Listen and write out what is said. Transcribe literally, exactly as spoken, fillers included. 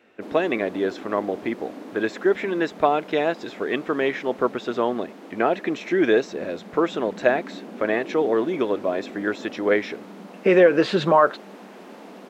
and planning ideas for normal people. The description in this podcast is for informational purposes only. Do not construe this as personal tax, financial, or legal advice for your situation. Hey there, this is Mark.